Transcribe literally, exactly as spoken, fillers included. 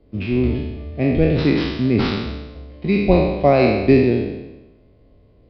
June and twenty-sixth missing three point five billion